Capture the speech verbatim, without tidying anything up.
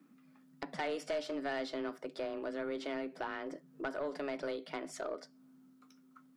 A PlayStation version of the game was originally planned, but ultimately cancelled.